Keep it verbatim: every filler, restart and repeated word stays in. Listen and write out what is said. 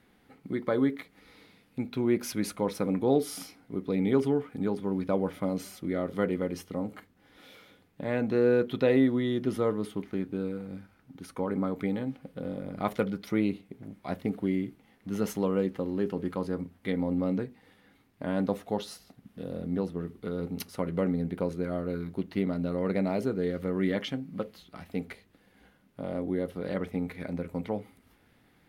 week by week. In two weeks we score seven goals. We play in Hillsborough. In Hillsborough with our fans we are very very strong. And uh, today we deserve absolutely the the score in my opinion. Uh, after the three, I think we decelerate a little because we have game on Monday. And of course uh, Middlesbrough, uh, sorry Birmingham, because they are a good team and they're organized, they have a reaction. But I think uh, we have everything under control.